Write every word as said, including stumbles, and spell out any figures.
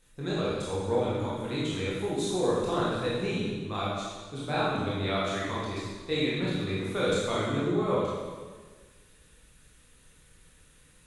The miller told Robin confidentially a full score of times that he, Mudge, was bound to win the archery contest, being admittedly the first bowman in the world.